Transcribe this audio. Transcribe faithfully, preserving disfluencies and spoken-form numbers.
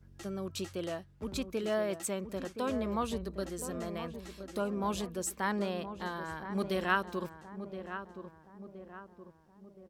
на учителя. Учителя е центъра. Той не може да бъде заменен. Той може да стане а, модератор. Модератор. Модератор.